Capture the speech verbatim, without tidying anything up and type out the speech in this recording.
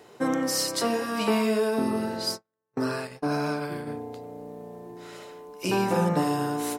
To use my heart, even if